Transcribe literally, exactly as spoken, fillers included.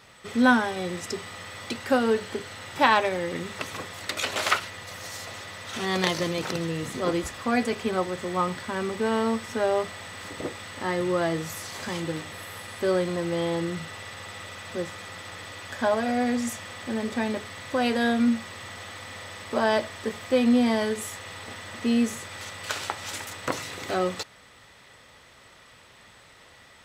lines to decode the pattern. And I've been making these, well, these chords I came up with a long time ago, so I was kind of filling them in with colors and then trying to play them. But the thing is, these, oh,